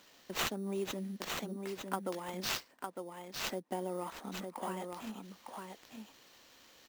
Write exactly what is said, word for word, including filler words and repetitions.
For some reason, for some reason, otherwise, otherwise, said Bellerophon, said quietly, quietly.